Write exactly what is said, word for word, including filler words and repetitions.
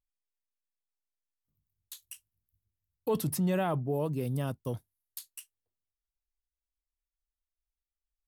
Otu tinyere abụọ ga-enye atọ.